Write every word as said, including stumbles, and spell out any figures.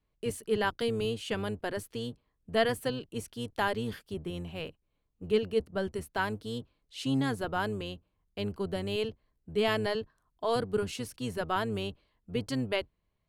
اس علاقے میں شمن پرستی دراصل اس کی تاریخ کی دین ہے گلگت بلتستان کی شینا زبان میں انکو دنیل، دیانل اور بروشسکی زبان میں بٹن بیک